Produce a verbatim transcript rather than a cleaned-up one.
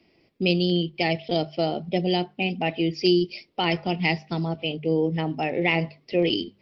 many types of uh, development, but you see Python has come up into number rank three.